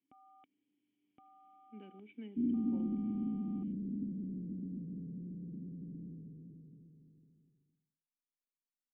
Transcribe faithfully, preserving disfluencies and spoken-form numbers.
Дорожные приколы.